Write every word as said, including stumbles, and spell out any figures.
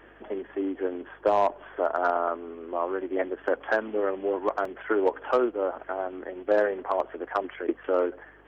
Hunting season starts um, well, really the end of September and, we'll, and through October um, in varying parts of the country. So